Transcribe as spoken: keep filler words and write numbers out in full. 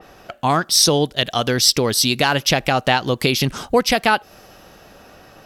aren't sold at other stores. So you got to check out that location or check out